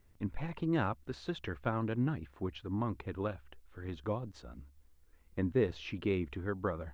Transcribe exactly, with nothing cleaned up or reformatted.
In packing up, the sister found a knife which the monk had left for his godson, and this she gave to her brother.